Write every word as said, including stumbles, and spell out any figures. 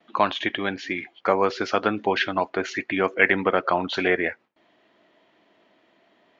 constituency covers the southern portion of the City of Edinburgh council area.